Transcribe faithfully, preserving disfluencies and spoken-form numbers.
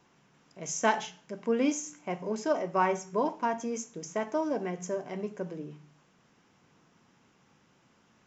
As such, the police have also advised both parties to settle the matter amicably.